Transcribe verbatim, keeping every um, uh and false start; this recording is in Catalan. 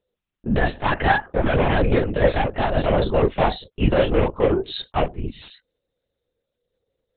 Destaca una galeria amb tres arcades a les golfes i dos balcons al pis.